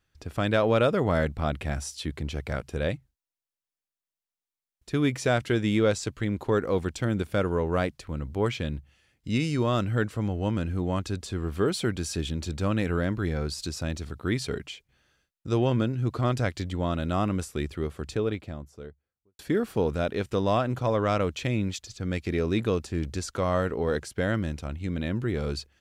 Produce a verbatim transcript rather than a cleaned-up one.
To find out what other Wired podcasts you can check out today. Two weeks after the U S Supreme Court overturned the federal right to an abortion, Yi Yuan heard from a woman who wanted to reverse her decision to donate her embryos to scientific research. The woman, who contacted Yuan anonymously through a fertility counselor, was fearful that if the law in Colorado changed to make it illegal to discard or experiment on human embryos,